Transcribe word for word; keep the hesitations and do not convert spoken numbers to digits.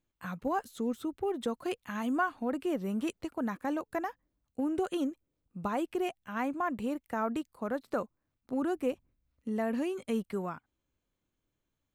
ᱟᱵᱚᱣᱟᱜ ᱥᱩᱨᱥᱩᱯᱩᱨ ᱡᱚᱠᱷᱮᱡ ᱟᱭᱢᱟ ᱦᱚᱲᱜᱮ ᱨᱮᱸᱜᱮᱡ ᱛᱮᱠᱚ ᱱᱟᱞᱟᱜ ᱠᱟᱱᱟ ᱩᱱᱫᱚ ᱤᱧ ᱵᱟᱭᱤᱠ ᱨᱮ ᱟᱭᱢᱟ ᱰᱷᱮᱨ ᱠᱟᱹᱣᱰᱤ ᱠᱷᱚᱨᱚᱪ ᱫᱚ ᱯᱩᱨᱟᱹᱜᱮ ᱞᱟᱹᱲᱦᱟᱹᱭᱤᱧ ᱟᱹᱭᱠᱟᱹᱣᱟ ᱾